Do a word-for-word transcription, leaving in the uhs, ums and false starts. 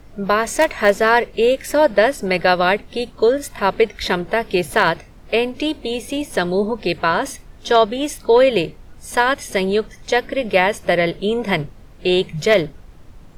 बासठ हजार एक सौ दस मेगावाट की कुल स्थापित क्षमता के साथ एन टी पी सी समूह के पास चौबीस कोयले, सात संयुक्त चक्र गैस तरल ईंधन, एक जल